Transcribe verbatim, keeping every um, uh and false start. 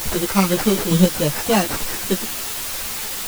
So the conversation hit that set.